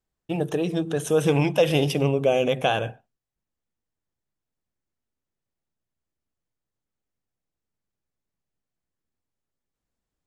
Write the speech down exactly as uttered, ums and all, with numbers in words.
Ainda três mil pessoas é muita gente no lugar, né, cara?